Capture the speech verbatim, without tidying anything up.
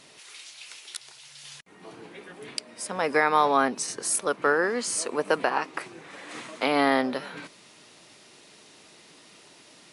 So my grandma wants slippers with a back and